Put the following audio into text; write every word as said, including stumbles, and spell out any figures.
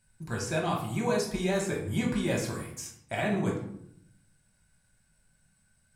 percent off U S P S and U P S rates. And with